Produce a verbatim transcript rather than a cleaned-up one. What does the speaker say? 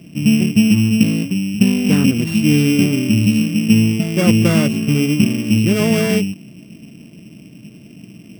Down to my shoes. Belfast blues. You know what?